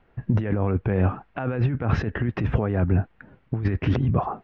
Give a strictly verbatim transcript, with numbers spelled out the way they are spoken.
dit alors le père, abattu par cette lutte effroyable, vous êtes libre.